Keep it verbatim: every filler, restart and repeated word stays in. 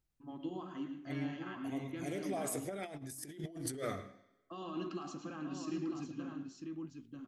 الموضوع هيبقى هن... يعني هن... جامد قوي هنطلع قوي. سفاري عند الثري بولز بقى. اه نطلع سفاري عند اه الثري نطلع بولز في سفاري عند دهب. الثري بولز في دهب.